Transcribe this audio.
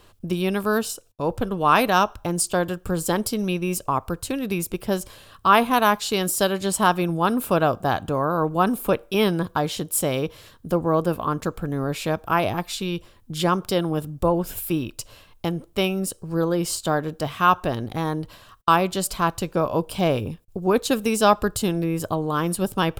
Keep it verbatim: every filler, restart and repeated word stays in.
the universe opened wide up and started presenting me these opportunities, because I had actually, instead of just having one foot out that door, or one foot in, I should say, the world of entrepreneurship, I actually jumped in with both feet, and things really started to happen. And I just had to go, okay, which of these opportunities aligns with my